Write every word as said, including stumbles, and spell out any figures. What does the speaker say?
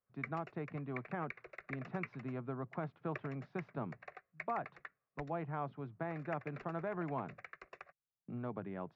did not take into account the intensity of the request filtering system. But the White House was banged up in front of everyone. Nobody else